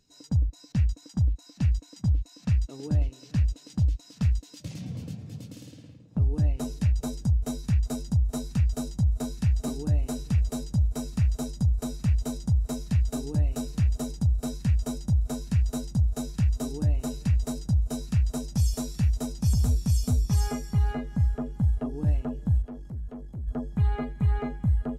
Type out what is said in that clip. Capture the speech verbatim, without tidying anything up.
away, away, away, away, away, away.